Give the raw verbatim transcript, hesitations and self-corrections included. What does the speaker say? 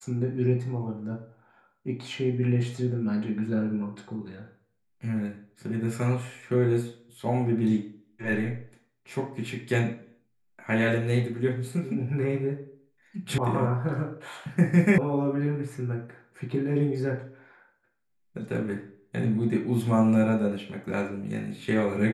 aslında üretim alanında iki şeyi birleştirdim, bence güzel bir mantık oldu ya. Evet. Bir de sana şöyle son bir bilgi vereyim. Çok küçükken hayalim neydi biliyor musun? Neydi? Çok ya. Aha. Ama olabilir misin bak. Fikirlerin güzel. E, Tabii. Yani bu da uzmanlara danışmak lazım. Yani şey olarak